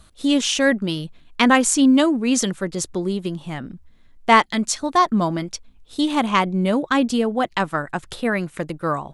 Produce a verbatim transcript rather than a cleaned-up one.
He assured me, and I see no reason for disbelieving him, that until that moment he had had no idea whatever of caring for the girl.